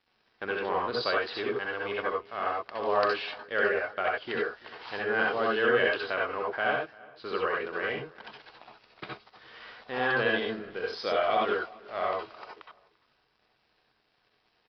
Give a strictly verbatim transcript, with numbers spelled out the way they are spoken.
And there's one on this side too, and then we have a, uh, a large area back here. And in that large area I just have a notepad. This is a Write in the Rain. And then in this uh, other uh,